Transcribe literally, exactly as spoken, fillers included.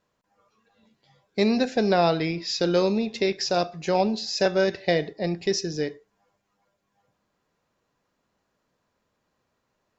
In the finale, Salome takes up John's severed head and kisses it.